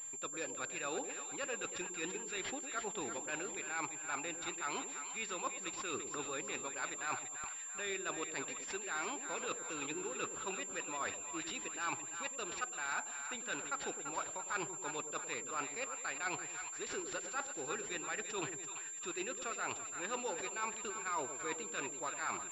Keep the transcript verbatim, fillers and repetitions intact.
Tập luyện và thi đấu, nhất là được chứng kiến những giây phút các cầu thủ bóng đá nữ Việt Nam làm nên chiến thắng, ghi dấu mốc lịch sử đối với nền bóng đá Việt Nam. Đây là một thành tích xứng đáng có được từ những nỗ lực không biết mệt mỏi, ý chí Việt Nam, quyết tâm sắt đá, tinh thần khắc phục mọi khó khăn của một tập thể đoàn kết tài năng dưới sự dẫn dắt của huấn luyện viên Mai Đức Chung. Chủ tịch nước cho rằng người hâm mộ Việt Nam tự hào về tinh thần quả cảm,